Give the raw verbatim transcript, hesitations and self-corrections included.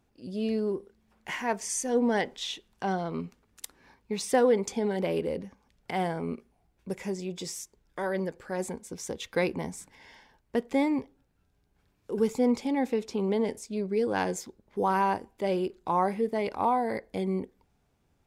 you have so much, um, you're so intimidated um, because you just are in the presence of such greatness. But then within ten or fifteen minutes, you realize why they are who they are and